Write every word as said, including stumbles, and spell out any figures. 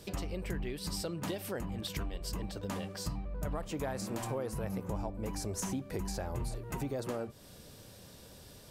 to introduce some different instruments into the mix. I brought you guys some toys that I think will help make some C-pig sounds. If you guys want to